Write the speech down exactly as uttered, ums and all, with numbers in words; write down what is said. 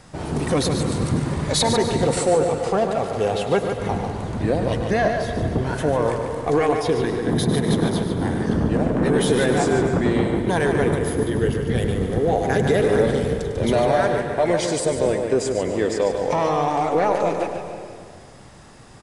Because if somebody could afford a print of this with the poem, yeah. like this, for a relatively inexpensive amount. Yeah. Inexpensive being... Not everybody can afford the original painting on the wall, and I get it. Right? That's now, how, how much does something like this one here sell for? Uh, well, uh,